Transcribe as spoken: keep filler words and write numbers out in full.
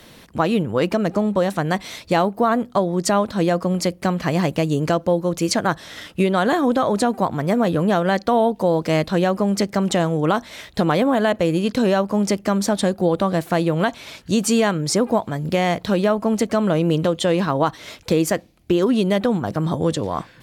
委員會今日公布一份呢有關澳洲退休公積金體系嘅研究報告，指出啦，原來咧好多澳洲國民因為擁有咧多個嘅退休公積金賬戶啦，同埋因為咧被呢啲退休公積金收取過多嘅費用咧，以致啊唔少國民嘅退休公積金裏面到最後啊，其實表現咧都唔係咁好嘅啫。